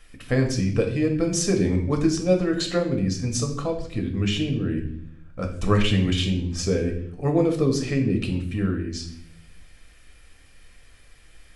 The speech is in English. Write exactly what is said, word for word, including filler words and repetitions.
It fancied that he had been sitting with his nether extremities in some complicated machinery, a threshing machine, say, or one of those haymaking furies.